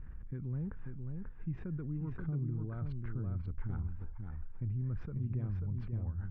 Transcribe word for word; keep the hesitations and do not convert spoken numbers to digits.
At length, at length, he said that we were come to the last turn of the path, and he must set me down once more.